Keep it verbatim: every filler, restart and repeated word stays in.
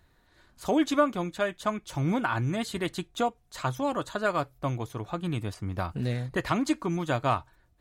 서울지방경찰청 정문 안내실에 직접 자수하러 찾아갔던 것으로 확인이 됐습니다. 네. 근데 당직 근무자가